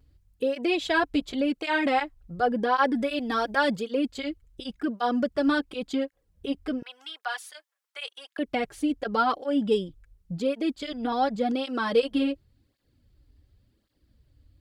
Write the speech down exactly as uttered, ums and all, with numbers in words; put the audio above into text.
एह्दे शा पिछले ध्याड़ै बगदाद दे नाहदा जि'ले च इक बम्ब धमाके च इक मिनी बस ते इक टैक्सी तबाह होई गेई, जेह्दे च नौ जने मारे गे।